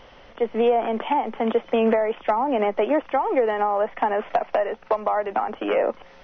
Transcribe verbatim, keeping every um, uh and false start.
just via intent and just being very strong in it, that you're stronger than all this kind of stuff that is bombarded onto you.